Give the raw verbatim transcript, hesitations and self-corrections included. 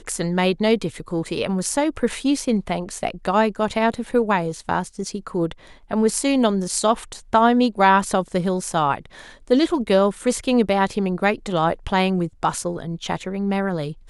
Vixen made no difficulty and was so profuse in thanks that Guy got out of her way as fast as he could and was soon on the soft, thymy grass of the hillside, the little girl frisking about him in great delight, playing with Bustle and chattering merrily.